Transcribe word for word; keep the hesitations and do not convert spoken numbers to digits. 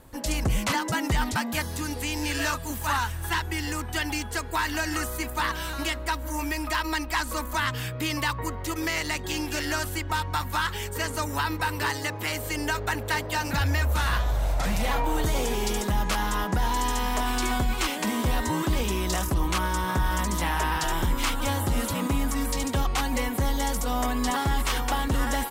Labandamba getunzini lokufa sabiluto ndicho kwalo Lucifer ngekavumi ngama nkazofa phinda kuthumela kingelosi babava sezohamba ngale pace noba ntatywa ngameva ndiyabulela baba ndiyabulela somandla yazi zininzi izinto ondenzele zona